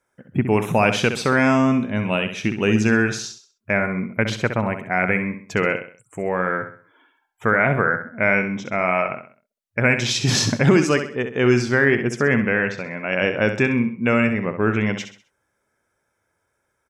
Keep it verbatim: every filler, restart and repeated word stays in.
people would fly ships around and like shoot lasers, and I just kept on like adding to it for forever. And uh, and I just used, it was like it, it was very it's very embarrassing, and I I didn't know anything about versioning.